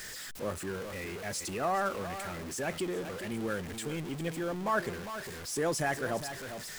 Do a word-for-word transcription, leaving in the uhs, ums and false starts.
or if you're a S D R or an account executive or anywhere in between, even if you're a marketer, Sales Hacker helps